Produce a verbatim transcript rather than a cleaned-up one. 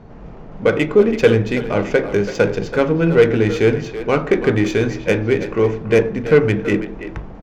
But equally challenging are factors such as government regulations, market conditions, and wage growth that determine it.